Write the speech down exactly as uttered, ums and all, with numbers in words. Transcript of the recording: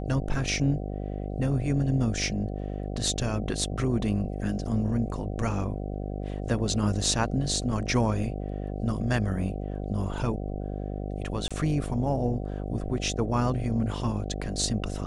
No passion, no human emotion disturbed its brooding and unwrinkled brow. There was neither sadness nor joy, nor memory nor hope. It was free from all with which the wild human heart can sympathize.